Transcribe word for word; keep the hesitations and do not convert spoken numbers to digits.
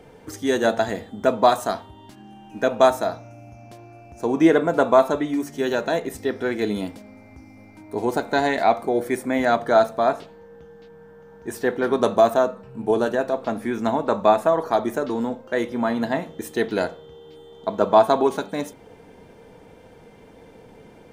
किया जाता है दब्बासा। दब्बासा सऊदी अरब में दब्बासा भी यूज़ किया जाता है स्टेपलर के लिए। तो हो सकता है आपके ऑफिस में या आपके आसपास स्टेपलर को दब्बासा बोला जाए, तो आप कंफ्यूज ना हो। दब्बासा और खाबिसा दोनों का एक ही मायना है स्टेपलर। अब दब्बासा बोल सकते हैं।